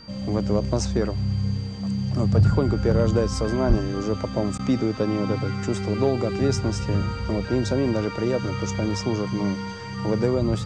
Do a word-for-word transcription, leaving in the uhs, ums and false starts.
в эту атмосферу. Вот потихоньку перерождается сознание, и уже потом впитывают они вот это чувство долга, ответственности. Вот, и им самим даже приятно, потому что они служат, ну, ВДВ носят